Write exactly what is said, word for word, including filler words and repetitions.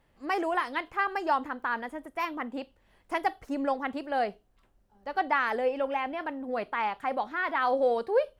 ไม่รู้แหละงั้นถ้าไม่ยอมทำตามนะฉันจะแจ้งพันทิปฉันจะพิมพ์ลงพันทิปเลยแล้วก็ด่าเลยโรงแรมเนี่ยมันห่วยแตกใครบอกห้าดาวโหทุย